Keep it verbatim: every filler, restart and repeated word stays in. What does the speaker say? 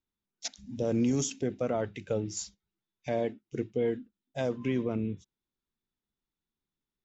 The newspaper articles had prepared everyone.